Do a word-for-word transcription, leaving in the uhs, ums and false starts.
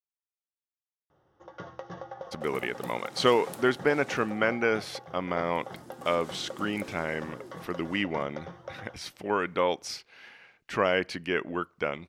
Ability at the moment. So there's been a tremendous amount of screen time for the Wii one as four adults try to get work done.